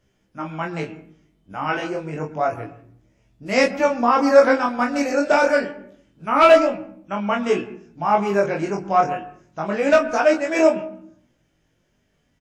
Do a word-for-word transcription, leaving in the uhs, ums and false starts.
நம் மண்ணில் நாளையும் இருப்பார்கள். நேற்றும் மாவீரர்கள் நம் மண்ணில் இருந்தார்கள், நாளையும் நம் மண்ணில் மாவீரர்கள் இருப்பார்கள். தமிழீழம் தலை நிமிரும்.